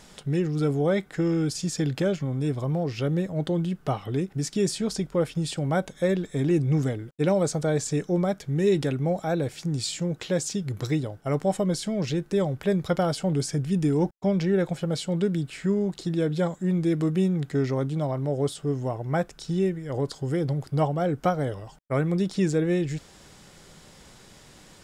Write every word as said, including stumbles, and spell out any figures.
Mais je vous avouerai que si c'est le cas, je n'en ai vraiment jamais entendu parler. Mais ce qui est sûr, c'est que pour la finition mat, elle, elle est nouvelle. Et là, on va s'intéresser au mat, mais également à la finition classique brillante. Alors pour information, j'étais en pleine préparation de cette vidéo quand j'ai eu la confirmation de B Q qu'il y a bien une des bobines que j'aurais dû normalement recevoir mat qui est retrouvée donc normale par erreur. Alors ils m'ont dit qu'ils avaient juste...